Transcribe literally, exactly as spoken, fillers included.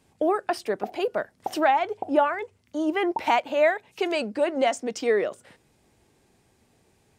or a strip of paper. Thread, yarn, even pet hair can make good nest materials.